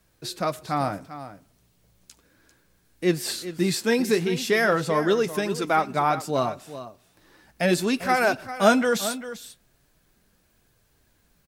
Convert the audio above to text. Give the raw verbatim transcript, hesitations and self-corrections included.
this tough time. It's these things that he shares are really things about God's love. And as we kind of understand